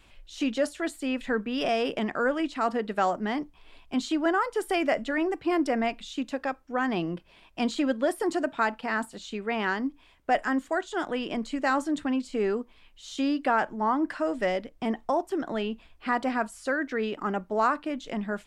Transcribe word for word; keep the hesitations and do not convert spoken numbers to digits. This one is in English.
She just received her B A in early childhood development, and she went on to say that during the pandemic, she took up running, and she would listen to the podcast as she ran. But unfortunately, in two thousand twenty-two, she got long COVID and ultimately had to have surgery on a blockage in her